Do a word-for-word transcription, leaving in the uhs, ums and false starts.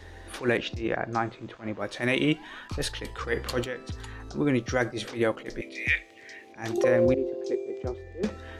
full H D at nineteen twenty by ten eighty. Let's click create project, and we're going to drag this video clip into here, and then we need to click adjust here,